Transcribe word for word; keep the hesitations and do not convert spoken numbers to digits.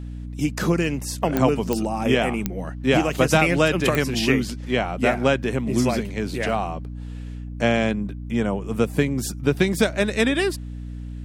he couldn't um, help live the lie yeah. anymore. Yeah, he, like, but that led to him losing. Yeah, that yeah. led to him He's losing like, his yeah. job. And you know the things, the things that, and, and it is.